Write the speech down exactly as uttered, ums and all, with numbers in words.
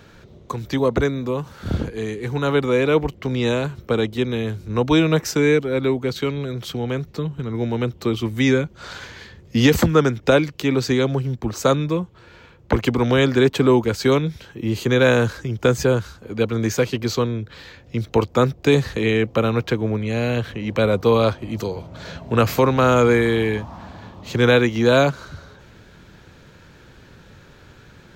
Contigo Aprendo eh, es una verdadera oportunidad para quienes no pudieron acceder a la educación en su momento, en algún momento de sus vidas, y es fundamental que lo sigamos impulsando porque promueve el derecho a la educación y genera instancias de aprendizaje que son importantes eh, para nuestra comunidad y para todas y todos. Una forma de generar equidad